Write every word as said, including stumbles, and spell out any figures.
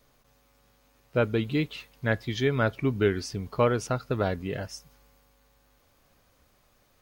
و به یک نتیجه مطلوب برسیم کار سخت بعدی است.